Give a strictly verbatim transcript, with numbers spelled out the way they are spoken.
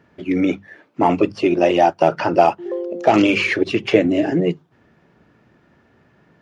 渔民忙不进来呀的，看到刚你熟悉这呢，那